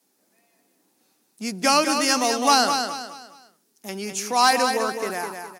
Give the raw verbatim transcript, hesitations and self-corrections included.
You go to them alone and you try to work it out.